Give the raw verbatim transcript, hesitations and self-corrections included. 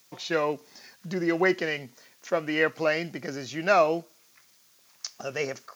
show, do the awakening from the airplane, because as you know, uh, they have